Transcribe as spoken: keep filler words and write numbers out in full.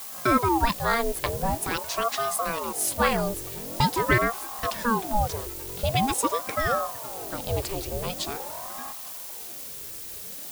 Urban wetlands and roadside trenches known as swales filter runoff and hold water, keeping the city cool by imitating nature.